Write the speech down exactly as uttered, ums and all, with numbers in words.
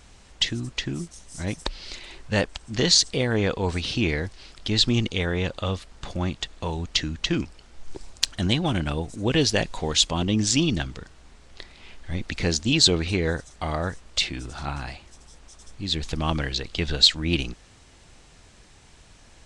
two, two, right? That this area over here gives me an area of zero point zero two two. And they want to know, what is that corresponding z number? Right? Because these over here are too high. These are thermometers that give us reading.